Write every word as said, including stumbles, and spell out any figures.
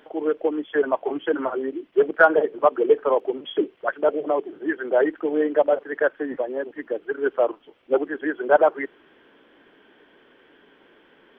kuru commission ma commission maviri yekutanga Zimbabwe Electoral Commission vachida kuona kuti zvizi ngaitwe uye ingabatsirika sei panyaya kuti igadzirire sarudzo nekuti zvizi ngada kuita